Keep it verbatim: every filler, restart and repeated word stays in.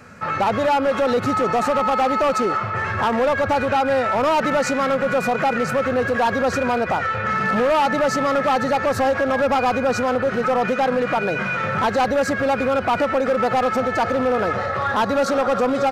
दाबी आम जो लिखीचु दस दफा दाबी तो अच्छी आ मूल कथा जोटा आम अण आदिवासी मानक जो सरकार निष्पत्ति नहीं आदिवासी मान्यता मूल आदिवासी मानक आज जाक शहे नब्बे भाग आदिवासी मानक निजर अधिकार मिल पार नहीं। आज आदिवासी पिलाटी मैंने पाठ पढ़ी बेकार अच्छा चाकरी मिलूना आदिवासी लोक जमी